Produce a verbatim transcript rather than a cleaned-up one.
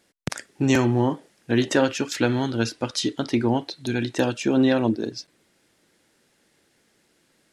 Néanmoins, la littérature flamande reste partie intégrante de la littérature néerlandaise.